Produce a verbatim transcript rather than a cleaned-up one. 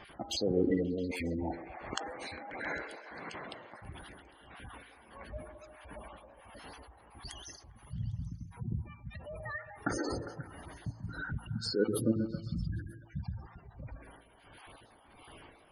absolutely emotional.